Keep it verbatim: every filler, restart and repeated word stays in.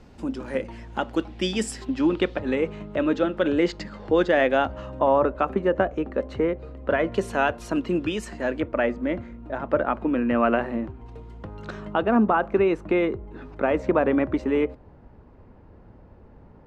जो है आपको तीस जून के पहले अमेज़ॉन पर लिस्ट हो जाएगा और काफ़ी ज़्यादा एक अच्छे प्राइस के साथ समथिंग बीस हज़ार के प्राइस में यहाँ पर आपको मिलने वाला है। अगर हम बात करें इसके प्राइस के बारे में, पिछले